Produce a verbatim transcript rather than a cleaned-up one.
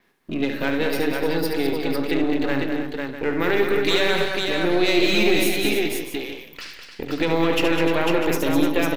y dejar de hacer cosas que, que no te nutran. Pero hermano, yo creo que ya, ya me voy a ir, este, yo creo que me voy a echar acá una pestañita